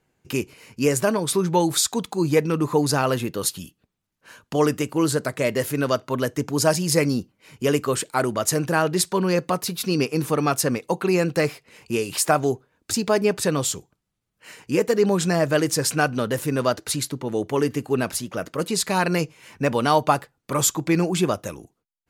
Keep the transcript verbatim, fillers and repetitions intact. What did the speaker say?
je s danou službou v skutku jednoduchou záležitostí. Politiku lze také definovat podle typu zařízení, jelikož Aruba Central disponuje patřičnými informacemi o klientech, jejich stavu, případně přenosu. Je tedy možné velice snadno definovat přístupovou politiku například pro tiskárny nebo naopak pro skupinu uživatelů.